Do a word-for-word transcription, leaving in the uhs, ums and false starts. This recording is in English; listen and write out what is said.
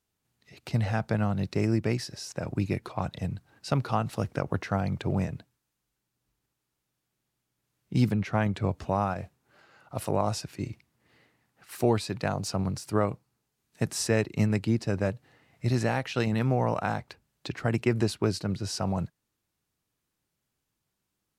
It can happen on a daily basis that we get caught in some conflict that we're trying to win. Even trying to apply a philosophy, force it down someone's throat. It's said in the Gita that it is actually an immoral act to try to give this wisdom to someone.